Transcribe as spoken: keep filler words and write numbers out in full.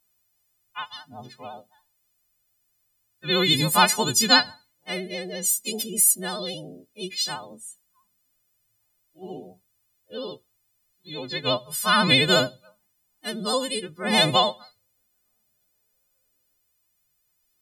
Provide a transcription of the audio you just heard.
弄出来了，这里有已经发臭的鸡蛋 ，and and the stinky smelling eggshells。哦，哦，有这个发霉的 and moldy bread 面包。